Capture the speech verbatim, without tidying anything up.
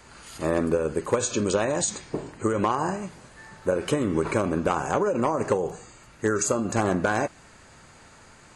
And uh, the question was asked, who am I that a king would come and die? I read an article here some time back